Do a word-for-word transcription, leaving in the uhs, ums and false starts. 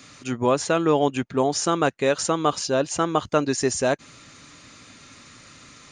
Saint-Laurent-du-Bois, Saint-Laurent-du-Plan, Saint-Macaire, Saint-Martial, Saint-Martin-de-Cessac.